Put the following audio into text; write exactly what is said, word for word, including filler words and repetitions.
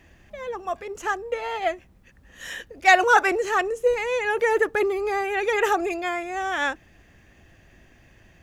แกลองมาเป็นฉันเด้แกลองมาเป็นฉันสิแล้วแกจะเป็นยังไงแล้วแกจะทำยังไงอะ